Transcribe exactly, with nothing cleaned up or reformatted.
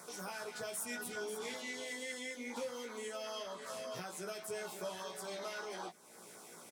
هر کسی تو این دنیا حضرت فاطمه رو